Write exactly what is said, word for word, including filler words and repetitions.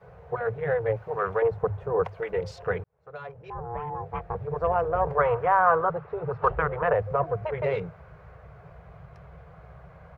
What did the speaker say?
Where here in Vancouver, it rains for two or three days straight. So the idea of rain, people say, oh, I love rain. Yeah, I love it too, if it's for thirty minutes, not for three days.